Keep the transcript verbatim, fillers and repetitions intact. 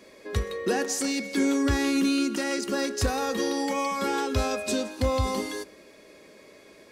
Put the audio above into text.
Let's sleep through rainy days, play tug of war.